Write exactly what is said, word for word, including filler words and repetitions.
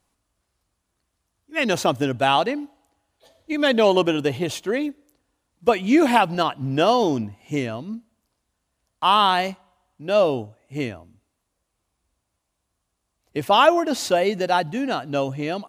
You may know something about him. You may know a little bit of the history, but you have not known him. I know him. If I were to say that I do not know him,